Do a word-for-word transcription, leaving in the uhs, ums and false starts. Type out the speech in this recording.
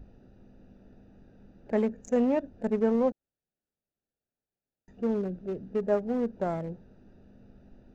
Коллекционер привело на бедовую тару.